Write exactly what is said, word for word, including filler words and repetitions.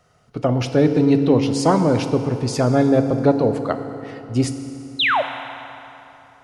Потому что это не то же самое, что профессиональная подготовка. Дис...